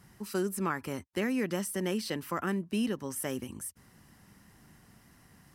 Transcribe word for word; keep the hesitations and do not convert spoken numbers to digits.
Whole Foods Market. They're your destination for unbeatable savings.